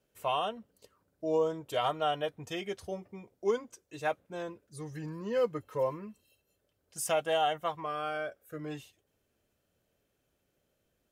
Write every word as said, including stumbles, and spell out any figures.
gefahren und wir haben da einen netten Tee getrunken und ich habe einen Souvenir bekommen. Das hat er einfach mal für mich